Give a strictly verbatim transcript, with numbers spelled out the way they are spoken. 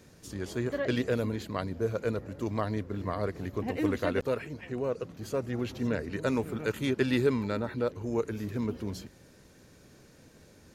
السياسيه اللي انا مانيش معني بها، انا بلوتو معني بالمعارك اللي كنت نقول لك عليها. طارحين حوار اقتصادي واجتماعي، لانه في الاخير اللي يهمنا نحن هو اللي يهم التونسي.